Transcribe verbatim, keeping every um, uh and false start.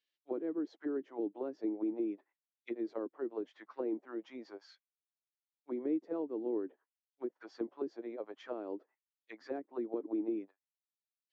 Whatever spiritual blessing we need, it is our privilege to claim through Jesus. We may tell the Lord, with the simplicity of a child, exactly what we need.